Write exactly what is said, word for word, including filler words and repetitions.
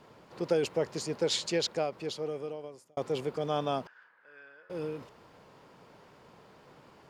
Tutaj już praktycznie też ścieżka pieszo-rowerowa została też wykonana.